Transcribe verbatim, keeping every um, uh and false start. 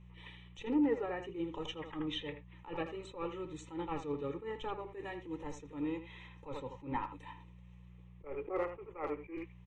چه نوع نظارتی به این قاچاق ها میشه؟ البته این سوال رو دوستان غذا و دارو باید جواب بدن که متاسفانه پاسخگو نبودن. بله، بر اساس بررسی